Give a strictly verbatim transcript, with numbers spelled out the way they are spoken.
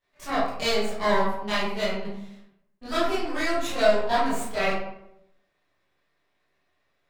tuck is of Nathan, looking real chill on the skate.